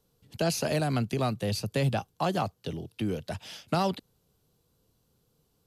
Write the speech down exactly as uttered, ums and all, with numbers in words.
tässä elämäntilanteessa tehdä ajattelutyötä. Nauti